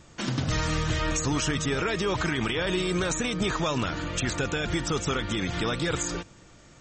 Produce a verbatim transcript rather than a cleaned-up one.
Слушайте радио Крым Реалии на средних волнах. Частота пятьсот сорок девять килогерц.